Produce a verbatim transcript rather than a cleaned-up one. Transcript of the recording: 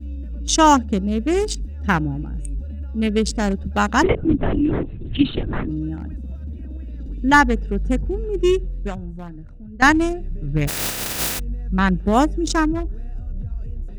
شاه که نوشت تمام است. نوشته رو تو بغلت می‌ذاری و پیش من میای. لبت رو تکون میدی به عنوان خوندن ورد. من باز میشم و